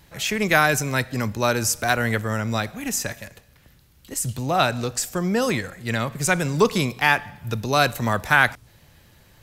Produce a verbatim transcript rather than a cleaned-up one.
I'm shooting guys and like, you know, blood is spattering everywhere, and I'm like, wait a second. This blood looks familiar, you know, because I've been looking at the blood from our pack.